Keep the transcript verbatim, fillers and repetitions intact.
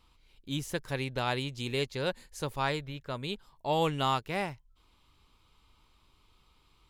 इस खरीदारी जि'ले च सफाई दी कमी हौलनाक ऐ।